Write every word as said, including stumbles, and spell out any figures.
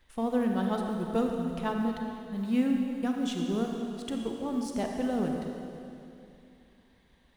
Father and my husband were both in the cabinet, and you, young as you were, stood but one step below it.